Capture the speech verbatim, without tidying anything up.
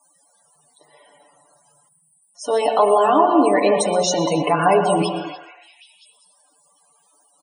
So like allowing your intuition to guide you